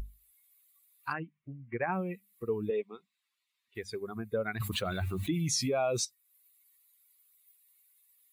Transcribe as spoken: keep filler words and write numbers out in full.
hay un grave problema que seguramente habrán escuchado en las noticias,